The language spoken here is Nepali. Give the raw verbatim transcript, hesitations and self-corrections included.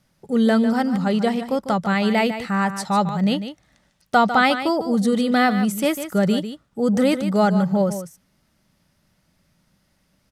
उल्लङ्घन भइरहेको तपाईँलाई थाहा छ भने तपाईँको उजुरीमा विशेष गरी उद्धृत गर्नुहोस्।